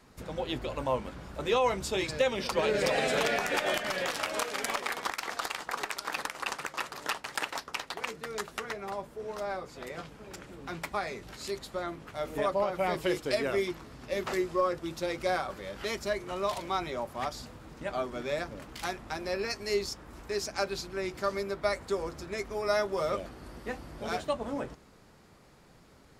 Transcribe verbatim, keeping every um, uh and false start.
And what you've got at the moment. And the R M T's demonstrated it's not We're doing three and a half, four hours here and paying six pound, uh, five yeah, pound fifty every yeah. every ride we take out of here. They're taking a lot of money off us yep. over there, yeah. and and they're letting these this Addison Lee come in the back door to nick all our work. Yeah, yeah. Well, uh, we'll stop them, haven't we?